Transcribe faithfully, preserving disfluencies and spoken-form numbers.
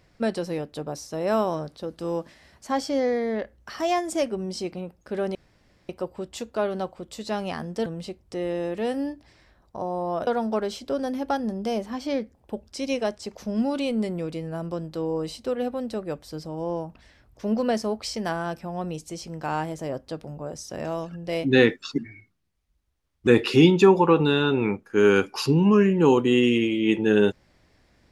맞아서 여쭤봤어요. 저도 사실 하얀색 음식, 그러니까 고춧가루나 고추장이 안 든 음식들은 어, 이런 거를 시도는 해봤는데 사실 복지리 같이 국물이 있는 요리는 한 번도 시도를 해본 적이 없어서 궁금해서 혹시나 경험이 있으신가 해서 여쭤본 거였어요. 근데 네, 네, 개인적으로는 그 국물 요리는